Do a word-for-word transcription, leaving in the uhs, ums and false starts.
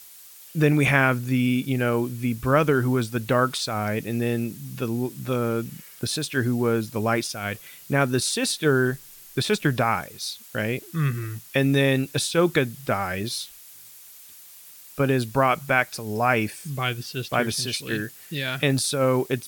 then we have the, you know, the brother who was the dark side, and then the the the sister who was the light side. Now the sister, the sister dies, right? Mm-hmm. And then Ahsoka dies, but is brought back to life by the sister. By the sister, yeah. And so it's